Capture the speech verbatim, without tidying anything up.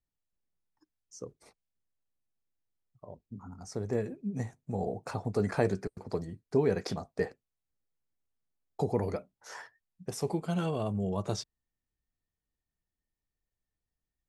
そう。まあ、それでね、もうか、本当に帰るってことにどうやら決まって、心が。で、そこからはもう私